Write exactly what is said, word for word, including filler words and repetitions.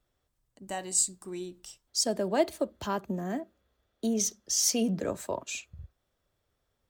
That is Greek. So the word for partner is σύντροφος.